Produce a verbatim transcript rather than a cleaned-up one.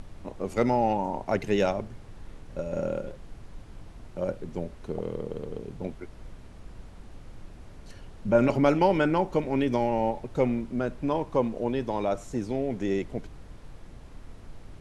vraiment agréable. Euh, ouais, donc, euh, donc, ben normalement maintenant comme on est dans comme maintenant comme on est dans la saison des compétitions